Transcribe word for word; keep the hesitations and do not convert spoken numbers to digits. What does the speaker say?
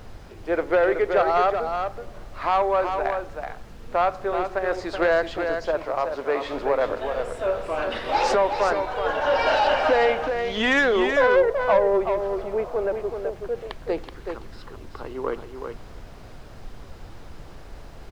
Did a very, did a good, very job. good job. How was How that? Was that? Thoughts, feelings, Thoughts, fantasies, feelings, reactions, et cetera, observations, whatever. whatever. So fun. So fun. So fun. Thank, Thank you. you. Oh, you oh, sweet one. That was so good. Thank you for coming, sweetie pie. You were. You were.